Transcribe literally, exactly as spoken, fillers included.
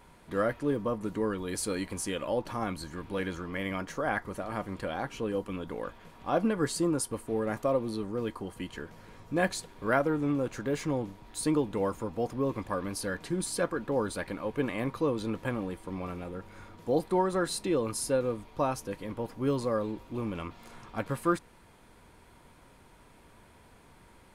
directly above the door release so that you can see at all times if your blade is remaining on track without having to actually open the door. I've never seen this before and I thought it was a really cool feature. Next, rather than the traditional single door for both wheel compartments, there are two separate doors that can open and close independently from one another. Both doors are steel instead of plastic and both wheels are aluminum. I'd prefer